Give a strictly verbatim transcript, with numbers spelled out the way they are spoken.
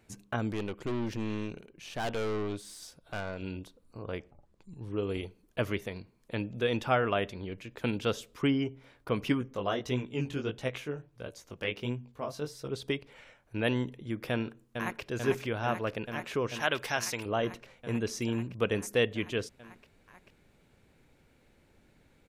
ambient occlusion, shadows, and like really everything. And the entire lighting, you can just pre-compute the lighting into the texture. That's the baking process, so to speak. And then you can act as act, if you have act, like an act, actual act, shadow casting act, light act, in the scene, act, but instead you just